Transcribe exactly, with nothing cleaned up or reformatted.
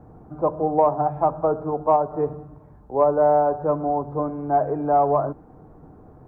اتقوا الله حق تقاته ولا تموتن إلا وأنتم